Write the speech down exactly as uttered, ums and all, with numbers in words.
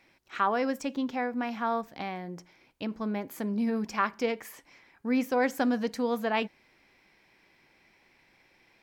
how I was taking care of my health and implement some new tactics, resource some of the tools that I